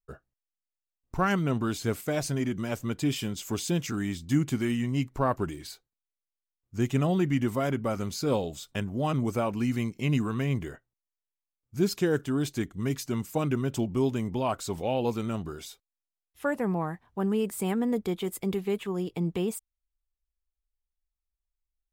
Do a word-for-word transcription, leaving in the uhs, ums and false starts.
Prime numbers have fascinated mathematicians for centuries due to their unique properties. They can only be divided by themselves and won without leaving any remainder. This characteristic makes them fundamental building blocks of all other numbers. Furthermore, when we examine the digits individually in base